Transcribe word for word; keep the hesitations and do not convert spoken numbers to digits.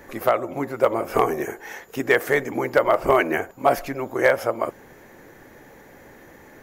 que fala muito da Amazônia, que defende muito a Amazônia, mas que não conhece a Amazônia.